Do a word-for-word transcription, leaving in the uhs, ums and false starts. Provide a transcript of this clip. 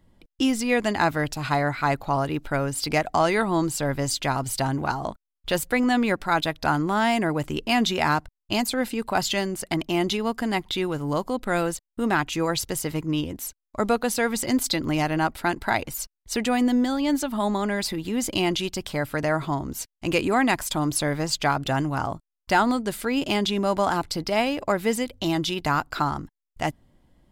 Easier than ever to hire high-quality pros to get all your home service jobs done well. Just bring them your project online or with the Angie app, answer a few questions, and Angie will connect you with local pros who match your specific needs. Or book a service instantly at an upfront price. So join the millions of homeowners who use Angie to care for their homes and get your next home service job done well. Download the free Angie mobile app today or visit Angie dot com.